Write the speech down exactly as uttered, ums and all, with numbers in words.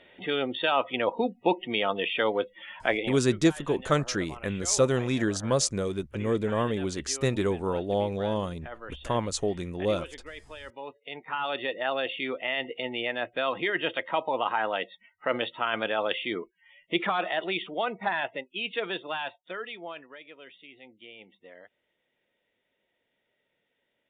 to himself, you know, who booked me on this show with... Uh, it was a difficult country, and the Southern leaders must know that the Northern Army was extended over a long line, with Thomas holding the left. He was a great player both in college at L S U and in the N F L. Here are just a couple of the highlights from his time at L S U. He caught at least one pass in each of his last thirty-one regular season games there.